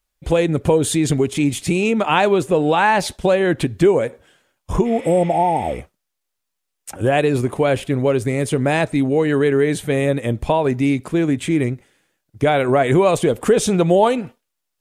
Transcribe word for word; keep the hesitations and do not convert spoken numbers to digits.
played in the postseason with each team. I was the last player to do it. Who am I? That is the question. What is the answer? Matt, the Warrior Raider A's fan, and Paulie D, clearly cheating, got it right. Who else do we have? Chris in Des Moines.